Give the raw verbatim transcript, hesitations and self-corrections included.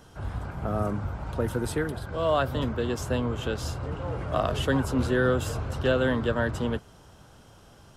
um, play for the series? Well, I think the biggest thing was just uh, stringing some zeros together and giving our team a